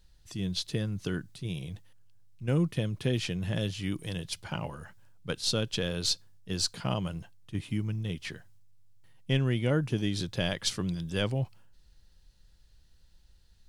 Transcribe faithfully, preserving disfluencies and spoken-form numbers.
Corinthians ten thirteen, no temptation has you in its power, but such as is common to human nature. In regard to these attacks from the devil,